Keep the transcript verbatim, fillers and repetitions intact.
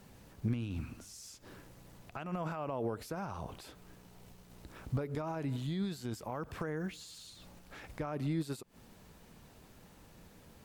means. I don't know how it all works out, but God uses our prayers. God uses